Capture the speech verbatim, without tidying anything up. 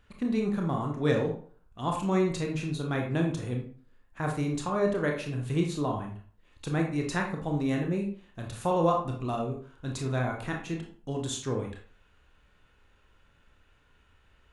Second in command will, after my intentions are made known to him, have the entire direction of his line to make the attack upon the enemy and to follow up the blow until they are captured or destroyed.